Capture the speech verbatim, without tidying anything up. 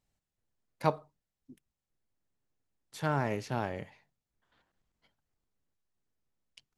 ครับใช่ใช่